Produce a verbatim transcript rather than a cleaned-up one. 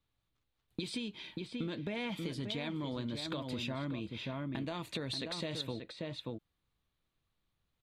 You see, you see, Macbeth, Macbeth is a general, is a in, the general in the Scottish Army, Scottish Army, and after a and successful, after a successful